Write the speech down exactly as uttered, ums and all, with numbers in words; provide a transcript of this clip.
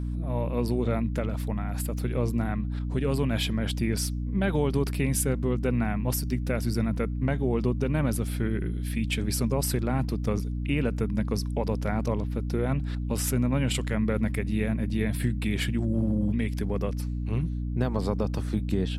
az órán telefonálsz, tehát hogy az nem, hogy azon es em est írsz, megoldott kényszerből, de nem. Azt, hogy diktálsz üzenetet, megoldott, de nem ez a fő feature. Viszont az, hogy látod az életednek az adatát alapvetően, az szerintem nagyon sok embernek egy ilyen, egy ilyen függés, hogy ú, még több adat. Hm? Nem az adat a függés,